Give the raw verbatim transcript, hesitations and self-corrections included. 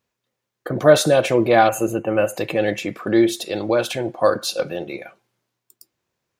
Compressed natural gas is a domestic energy produced in western parts of India.